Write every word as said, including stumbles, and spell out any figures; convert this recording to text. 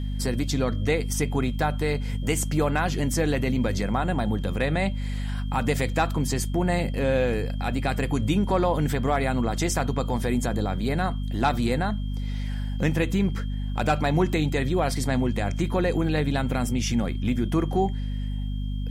serviciilor de securitate, de spionaj în țările de limbă germană mai multă vreme. A defectat, cum se spune, adică a trecut dincolo în februarie anul acesta, după conferința de la Viena, la Viena. Între timp a dat mai multe interviuri, a scris mai multe articole, unele vi le-am transmis și noi. Liviu Turcu